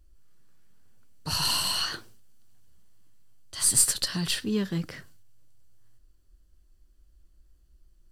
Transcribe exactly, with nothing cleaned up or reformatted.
Boah, das ist total schwierig.